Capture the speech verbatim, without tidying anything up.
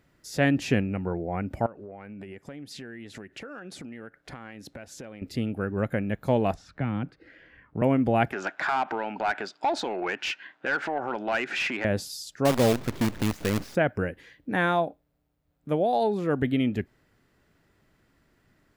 Ascension number one, part one. The acclaimed series returns from New York Times best-selling teen Greg Rucka and Nicola Scott. Rowan Black is a cop. Rowan Black is also a witch. Therefore, her life, she has struggled to keep these things separate. Now, the walls are beginning to